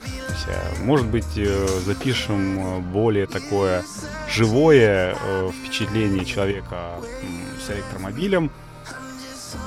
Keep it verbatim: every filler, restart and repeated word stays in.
Может быть, запишем более такое живое впечатление человека с электромобилем.